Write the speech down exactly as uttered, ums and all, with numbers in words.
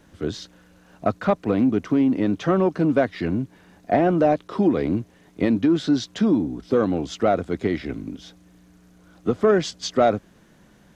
A coupling between internal convection and that cooling induces two thermal stratifications. The first stratif